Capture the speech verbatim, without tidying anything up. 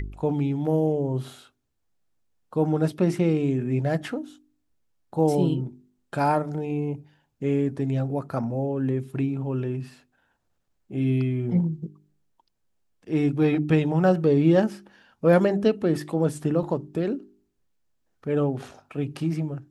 comimos como una especie de, de nachos Sí. con carne, eh, tenían guacamole, frijoles, eh, Mm. eh, pe- pedimos unas bebidas, obviamente pues como estilo cóctel, pero uf, riquísimas.